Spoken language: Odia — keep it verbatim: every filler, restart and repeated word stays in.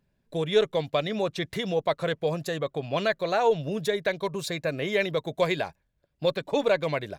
କୋରିଅର୍ କମ୍ପାନୀ ମୋ ଚିଠି ମୋ ପାଖରେ ପହଞ୍ଚାଇବାକୁ ମନା କଲା ଓ ମୁଁ ଯାଇ ତାଙ୍କଠୁ ସେଇଟା ନେଇ ଆଣିବାକୁ କହିଲା, ମୋତେ ଖୁବ୍ ରାଗ ମାଡ଼ିଲା।